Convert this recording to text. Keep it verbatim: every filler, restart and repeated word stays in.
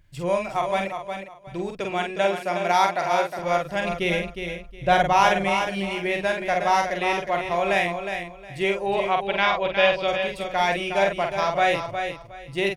Zhong अपन अपन दूत मंडल सम्राट हर्षवर्धन के दरबार में ई निवेदन करबाक लेल पठौलनि जे ओ अपना ओतय सँ किछु कारीगर पठाबथि जे